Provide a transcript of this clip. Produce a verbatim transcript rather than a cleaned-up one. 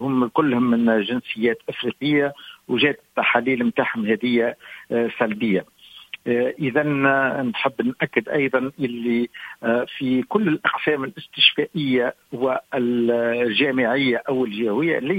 هم كلهم من جنسيات أفريقية، وجات التحاليل متاعهم هذه سلبية. إذا نحب نأكد أيضا اللي في كل الأقسام الاستشفائية والجامعية أو الجهوية